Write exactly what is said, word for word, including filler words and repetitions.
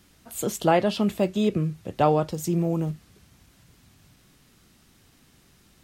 Das ist leider schon vergeben, bedauerte Simone.